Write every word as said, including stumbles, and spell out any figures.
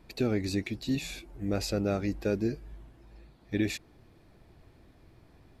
Le directeur exécutif, Masanari Tade, est le fils